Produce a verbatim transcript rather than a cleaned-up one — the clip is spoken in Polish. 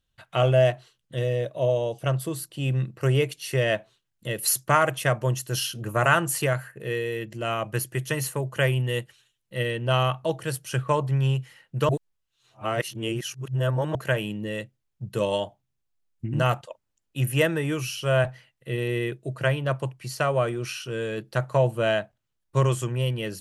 ale o francuskim projekcie wsparcia bądź też gwarancjach dla bezpieczeństwa Ukrainy na okres przechodni do Ukrainy do NATO. I wiemy już, że Ukraina podpisała już takowe porozumienie z